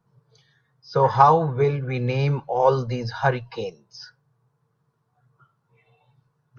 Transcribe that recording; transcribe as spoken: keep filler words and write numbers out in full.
So how will we name all these hurricanes?